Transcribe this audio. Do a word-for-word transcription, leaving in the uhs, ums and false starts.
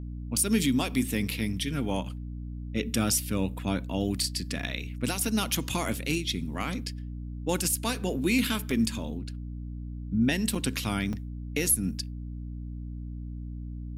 Well, some of you might be thinking, do you know what? It does feel quite old today. But that's a natural part of aging, right? Well, despite what we have been told, mental decline isn't